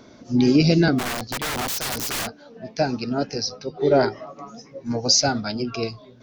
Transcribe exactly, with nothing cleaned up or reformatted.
ni iyihe nama wagirira umusaza utanga inote zitukura mu busambanyi bwe?